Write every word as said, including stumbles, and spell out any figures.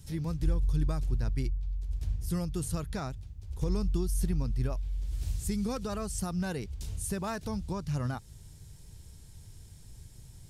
श्रीमंदिर खोलिबाकू दाबी। शुणन्तु सरकार खोलंतु श्रीमंदिर। सिंहद्वार सामनारे सेवायतों धारणा।